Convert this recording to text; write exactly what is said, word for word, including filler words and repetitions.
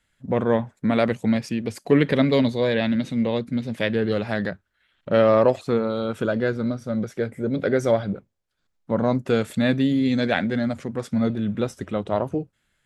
بره في ملعب الخماسي، بس كل الكلام ده وانا صغير يعني، مثلا لغايه مثلا في اعدادي ولا حاجه. آه رحت آه، في الاجازه مثلا، بس كانت لمده اجازه واحده. مرنت في نادي نادي عندنا هنا في شبرا اسمه نادي البلاستيك، لو تعرفه.